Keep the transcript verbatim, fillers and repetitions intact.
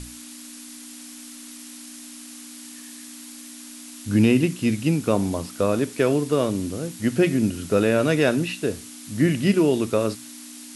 Güneyli Girgin Gammaz Galip Gavur Dağı'nda güpegündüz galeyana gelmiş de Gülgiloğlu Gazi